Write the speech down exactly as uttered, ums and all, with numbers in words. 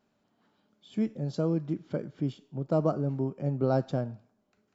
sweet and sour deep fried fish Murtabak Lembu and Belacan